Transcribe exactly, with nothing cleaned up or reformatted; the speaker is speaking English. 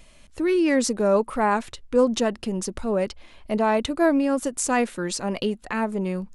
Three years ago, Kraft, Bill Judkins, a poet, and I took our meals at Cypher's on eighth Avenue.